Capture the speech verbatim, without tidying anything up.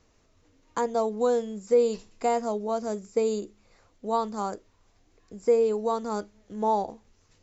And when they get what they want, they want more.